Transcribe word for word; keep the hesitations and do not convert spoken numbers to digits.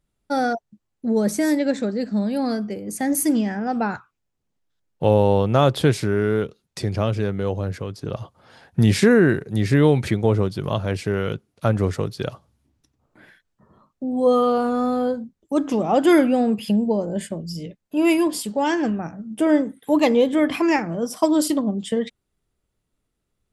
呃，我现在这个手机可能用了得三四年了吧。哦，那确实挺长时间没有换手机了。你是你是用苹果手机吗？还是安卓手机啊？我我主要就是用苹果的手机，因为用习惯了嘛，就是我感觉就是他们两个的操作系统其实